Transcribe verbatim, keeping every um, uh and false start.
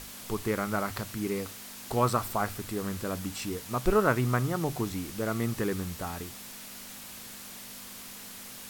poter andare a capire cosa fa effettivamente la B C E, ma per ora rimaniamo così, veramente elementari.